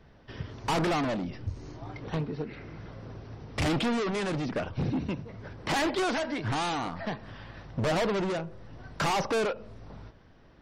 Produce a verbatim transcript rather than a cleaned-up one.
ਅੱਗ ਲਾਉਣ ਵਾਲੀ ਹੈ। Thank you sir. Thank you ਵੀ ਉਨੀ એનર્ਜੀ ਚ ਕਰ। ਥੈਂਕ ਯੂ ਸਰ ਜੀ। ਹਾਂ ਬਹੁਤ ਵਧੀਆ, ਖਾਸ ਕਰ